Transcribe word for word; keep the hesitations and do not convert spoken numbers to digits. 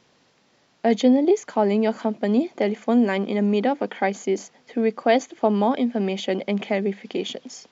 A journalist calling your company telephone line in the middle of A crisis to request for more information and clarifications